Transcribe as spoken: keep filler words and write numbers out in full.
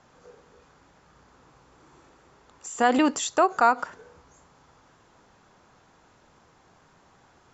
салют что как